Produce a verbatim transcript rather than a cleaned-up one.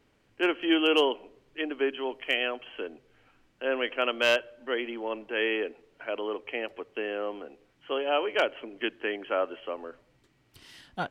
did a few little individual camps, and then we kind of met Brady one day and had a little camp with them. And so, yeah, we got some good things out of the summer. Uh,